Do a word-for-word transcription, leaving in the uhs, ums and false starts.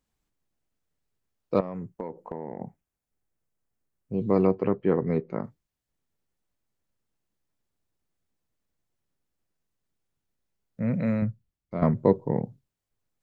Tampoco. Y va la otra piernita. Mm, mm, tampoco.